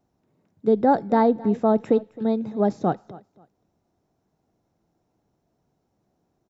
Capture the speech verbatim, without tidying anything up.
the dog died before treatment was sought